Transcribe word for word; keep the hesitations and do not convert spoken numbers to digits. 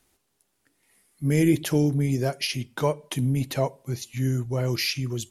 Mary told me that she'd got to meet up with you while she was back.